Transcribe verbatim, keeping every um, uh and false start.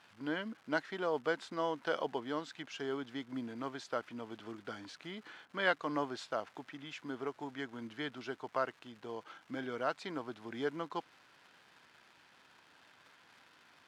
Na chwilę obecną te obowiązki przejęły dwie gminy, Nowy Staw i Nowy Dwór Gdański. My jako Nowy Staw kupiliśmy w roku ubiegłym dwie duże koparki do melioracji, Nowy Dwór jedną koparkę.